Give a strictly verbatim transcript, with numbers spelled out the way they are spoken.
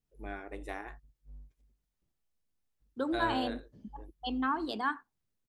mà đánh giá. Đúng đó à, em em nói vậy đó.